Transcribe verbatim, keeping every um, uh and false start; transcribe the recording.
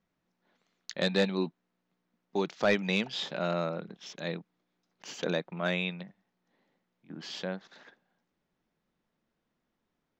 and then we'll put five names. Uh, I select mine, Yusuf.